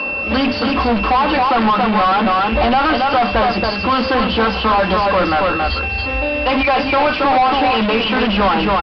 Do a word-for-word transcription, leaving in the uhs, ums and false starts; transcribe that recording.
leaks of cool projects I'm working on, and other stuff that's exclusive just for our Discord members. Thank you guys so much for watching, and make sure to join.